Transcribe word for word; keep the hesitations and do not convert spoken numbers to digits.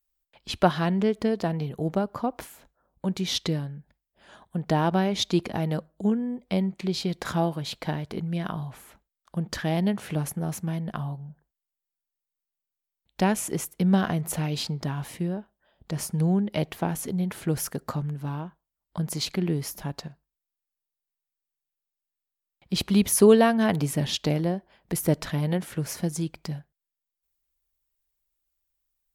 Ich behandelte dann den Oberkopf und die Stirn, und dabei stieg eine unendliche Traurigkeit in mir auf, und Tränen flossen aus meinen Augen. Das ist immer ein Zeichen dafür, dass nun etwas in den Fluss gekommen war und sich gelöst hatte. Ich blieb so lange an dieser Stelle, bis der Tränenfluss versiegte.